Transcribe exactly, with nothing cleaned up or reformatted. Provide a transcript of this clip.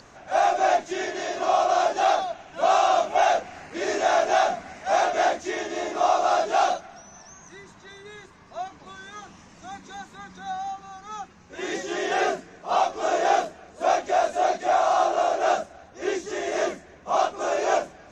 Emekçinin olacak, zafer bireden, emekçinin olacak. İşçiyiz, haklıyız, söke söke alırız. İşçiyiz, haklıyız, söke söke alırız. İşçiyiz, haklıyız,